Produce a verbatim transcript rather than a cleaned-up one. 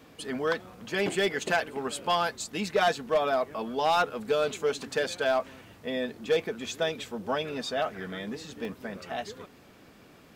And we're at James Yeager's Tactical Response. These guys have brought out a lot of guns for us to test out. And Jacob, just thanks for bringing us out here, man. This has been fantastic.